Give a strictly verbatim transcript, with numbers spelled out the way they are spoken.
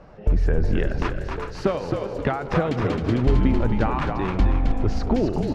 He says yes. So God tells him we will be adopting the school